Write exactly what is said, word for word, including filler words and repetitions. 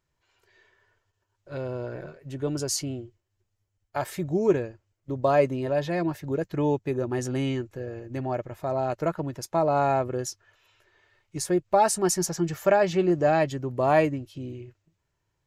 uh, digamos assim, a figura do Biden, ela já é uma figura trôpega, mais lenta, demora para falar, troca muitas palavras. Isso aí passa uma sensação de fragilidade do Biden, que